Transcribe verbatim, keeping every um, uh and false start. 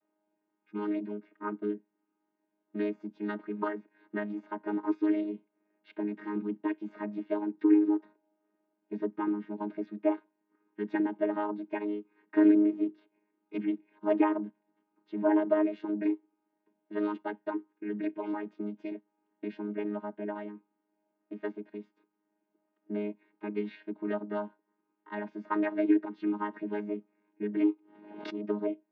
Je m'ennuie donc un peu. Mais si tu m'apprivoises, ma vie sera comme ensoleillée. Je connaîtrai un bruit de pas qui sera différent de tous les autres. Les autres pas me font rentrer sous terre. Le tien m'appellera hors du terrier, comme une musique. Et puis, regarde, tu vois là-bas les champs de blé. Je ne mange pas de pain, le blé pour moi est inutile. Les champs de blé ne me rappellent rien. Et ça c'est triste. Mais t'as des cheveux couleur d'or. Alors ce sera merveilleux quand tu m'auras apprivoisé. Le blé, il est doré.